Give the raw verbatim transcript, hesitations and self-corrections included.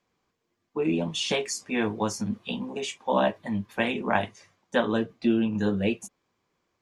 William Shakespeare was an English poet and playwright that lived during the late